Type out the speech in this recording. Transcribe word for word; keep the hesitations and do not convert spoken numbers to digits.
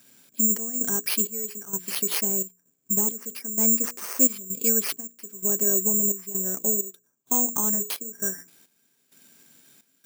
In going up, she hears an officer say, "That is a tremendous decision, irrespective of whether a woman is young or old. All honor to her."